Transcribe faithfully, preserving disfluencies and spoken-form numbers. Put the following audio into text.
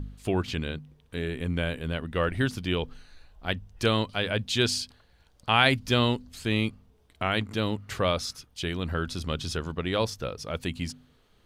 fortunate in that in that regard. Here's the deal. I don't I, I just I don't think I don't trust Jalen Hurts as much as everybody else does. I think he's